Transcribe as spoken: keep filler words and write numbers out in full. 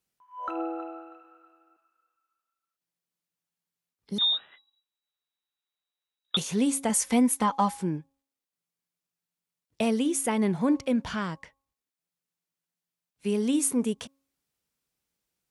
Ich ließ das Fenster offen. Er ließ seinen Hund im Park. Wir ließen die Kinder